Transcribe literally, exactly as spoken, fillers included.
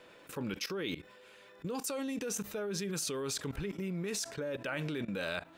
from the tree. Not only does the Therizinosaurus completely miss Claire dangling there,